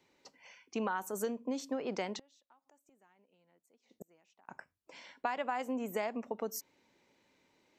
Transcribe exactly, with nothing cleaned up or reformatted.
Die Maße sind nicht nur identisch, auch das Design ähnelt sich sehr stark. Beide weisen dieselben Proportionen